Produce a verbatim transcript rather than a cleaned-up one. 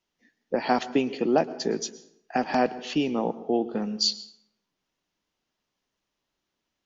that have been collected have had female organs.